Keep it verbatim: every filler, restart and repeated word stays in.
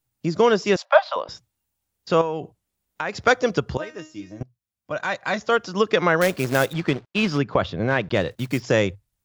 he's going to see a specialist. So I expect him to play this season, but I, I start to look at my rankings. Now, you can easily question, and I get it. You could say,